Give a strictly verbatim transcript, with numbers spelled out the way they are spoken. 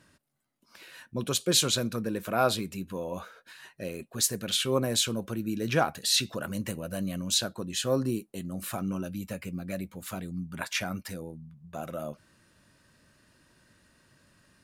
Molto spesso sento delle frasi tipo eh, queste persone sono privilegiate, sicuramente guadagnano un sacco di soldi e non fanno la vita che magari può fare un bracciante o barra